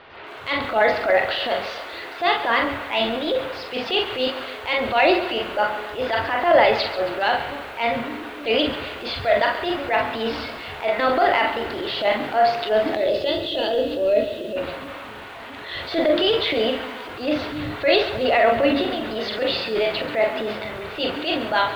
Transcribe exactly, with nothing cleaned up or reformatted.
and course corrections. Second, timely, specific, and varied feedback is a catalyst for growth. And third is productive practice and novel application of skills are essential for learning. So the key traits is, first, they are opportunities for students to practice and receive feedback